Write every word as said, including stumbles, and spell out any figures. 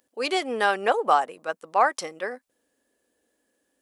We didn't know nobody but the bartender.